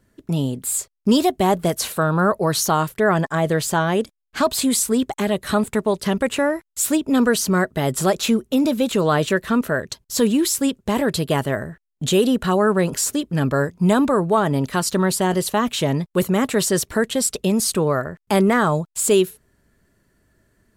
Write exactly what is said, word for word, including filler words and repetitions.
needs. Need a bed that's firmer or softer on either side? Helps you sleep at a comfortable temperature? Sleep Number Smart Beds let you individualize your comfort, so you sleep better together. J D Power ranks Sleep Number number one in customer satisfaction with mattresses purchased in-store. And now, save